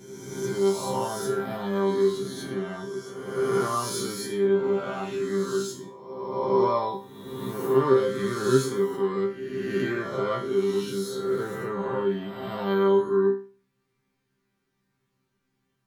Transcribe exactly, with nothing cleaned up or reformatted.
Well, Florida, the University of Florida, Data Collective, which is a third party N I L group,